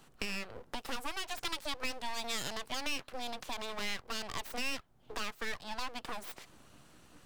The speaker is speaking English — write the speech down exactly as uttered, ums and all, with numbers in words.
Um, because then they're just going to keep on doing it, and if you're not communicating that, then it's not their fault either, because